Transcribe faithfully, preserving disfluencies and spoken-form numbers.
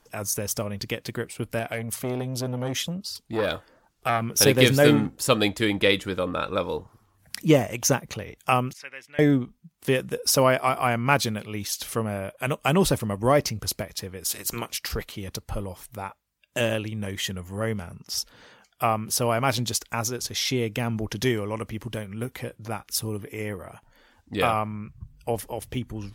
as they're starting to get to grips with their own feelings and emotions. Yeah. Um, so and it gives no... them something to engage with on that level. Yeah, exactly. Um, so there's no, so I, I, I imagine at least from a, and, and also from a writing perspective, it's it's much trickier to pull off that early notion of romance. Um, so I imagine just as it's a sheer gamble to do, a lot of people don't look at that sort of era yeah. um, of of people's